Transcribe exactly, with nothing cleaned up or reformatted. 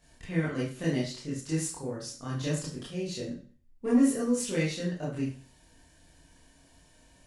apparently finished his discourse on justification when this illustration of the